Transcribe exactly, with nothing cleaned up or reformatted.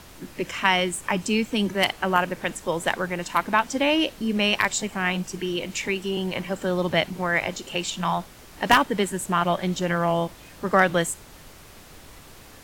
because I do think that a lot of the principles that we're going to talk about today, you may actually find to be intriguing and hopefully a little bit more educational about the business model in general, regardless